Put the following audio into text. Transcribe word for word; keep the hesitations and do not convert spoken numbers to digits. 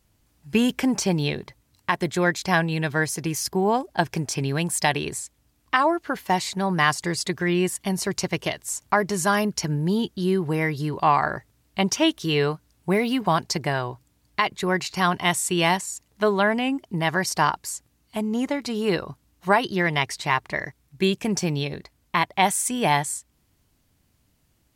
Be continued at the Georgetown University School of Continuing Studies. Our professional master's degrees and certificates are designed to meet you where you are and take you where you want to go. At Georgetown S C S, the learning never stops, and neither do you. Write your next chapter. Be continued at S C S